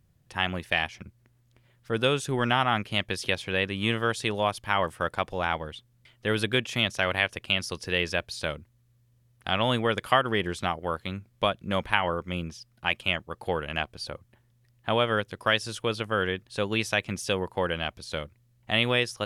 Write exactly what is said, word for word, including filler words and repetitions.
timely fashion. For those who were not on campus yesterday, the university lost power for a couple hours. There was a good chance I would have to cancel today's episode. Not only were the card readers not working, but no power means I can't record an episode. However, the crisis was averted, so at least I can still record an episode. Anyways, let's